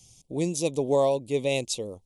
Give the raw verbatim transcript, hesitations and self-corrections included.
Winds of the world give answer.